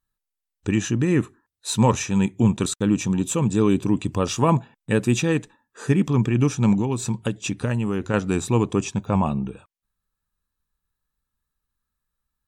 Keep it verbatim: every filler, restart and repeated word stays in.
Пришибеев, сморщенный унтер с колючим лицом, делает руки по швам и отвечает хриплым придушенным голосом, отчеканивая каждое слово, точно командуя.